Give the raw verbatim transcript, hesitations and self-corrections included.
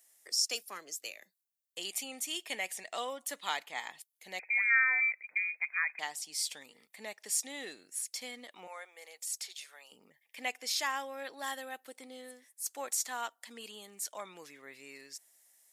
State Farm is there. A T and T connects an ode to podcasts. Connect the podcasts you stream. Connect the snooze. Ten more minutes to dream. Connect the shower, lather up with the news, sports talk, comedians, or movie reviews.